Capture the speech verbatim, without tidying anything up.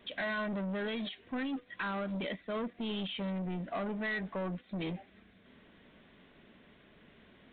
around the village points out the association with Oliver Goldsmith.